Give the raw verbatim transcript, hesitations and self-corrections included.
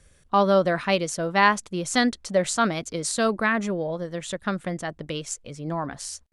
Although their height is so vast, the ascent to their summits is so gradual that their circumference at the base is enormous.